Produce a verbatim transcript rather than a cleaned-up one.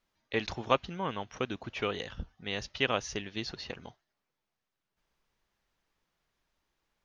Elle trouve rapidement un emploi de couturière, mais aspire à s'élever socialement.